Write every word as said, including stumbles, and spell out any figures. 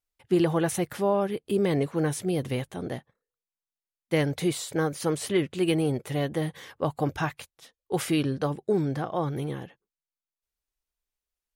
ville hålla sig kvar i människornas medvetande. Den tystnad som slutligen inträdde var kompakt och fylld av onda aningar.